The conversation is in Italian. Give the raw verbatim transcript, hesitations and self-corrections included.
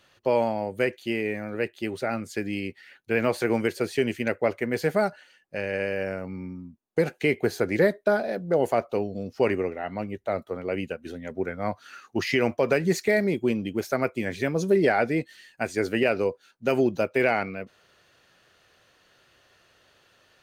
po' vecchie, vecchie usanze di, delle nostre conversazioni fino a qualche mese fa. Ehm, perché questa diretta? E abbiamo fatto un fuori programma. Ogni tanto nella vita bisogna pure, no, uscire un po' dagli schemi, quindi questa mattina ci siamo svegliati, anzi si è svegliato Davud a Teheran